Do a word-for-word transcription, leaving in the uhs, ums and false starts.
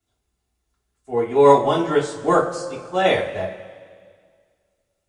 For your wondrous works declare that